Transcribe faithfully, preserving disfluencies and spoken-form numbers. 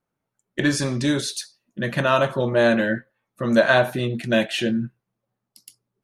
It is induced in a canonical manner from the affine connection.